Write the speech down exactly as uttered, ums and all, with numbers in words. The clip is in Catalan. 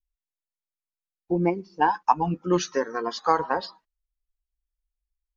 Comença amb un clúster de les cordes.